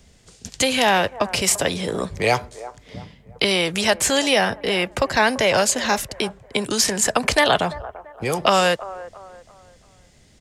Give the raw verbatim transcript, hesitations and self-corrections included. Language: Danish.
Det her orkester, I havde. Ja. Øh, vi har tidligere øh, på Karndag også haft et, en udsendelse om knallerter. Jo. Og